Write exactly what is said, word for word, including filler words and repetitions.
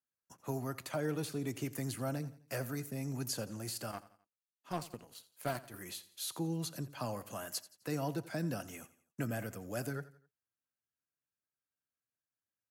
who work tirelessly to keep things running, everything would suddenly stop. Hospitals, factories, schools, and power plants, they all depend on you, no matter the weather